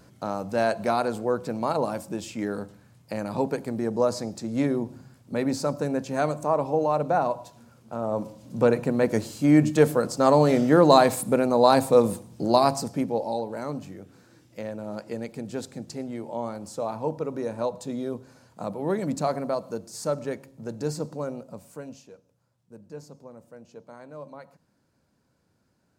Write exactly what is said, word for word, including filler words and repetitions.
uh, that God has worked in my life this year, and I hope it can be a blessing to you. Maybe something that you haven't thought a whole lot about, um, but it can make a huge difference, not only in your life, but in the life of lots of people all around you. And uh, and it can just continue on. So I hope it'll be a help to you. Uh, but we're going to be talking about the subject, the discipline of friendship. The discipline of friendship. And I know it might...